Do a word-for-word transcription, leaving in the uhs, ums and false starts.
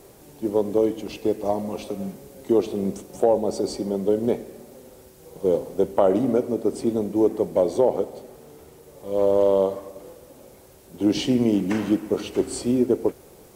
t'i vendoj që shteti am është, kjo është në forma se si mendojmë ne. Dhe, dhe parimet në të cilën duhet të bazohet uh, ndryshimi i ligjit për shtetësi dhe për